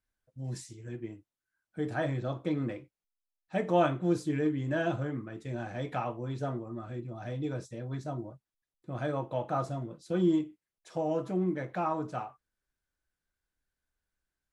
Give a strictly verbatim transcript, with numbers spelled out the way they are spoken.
故事裏邊去睇佢所經歷。喺個人故事裏邊咧，佢唔係淨係喺教會生活嘛，佢仲喺呢個社會生活，仲喺個國家生活，所以錯綜嘅交集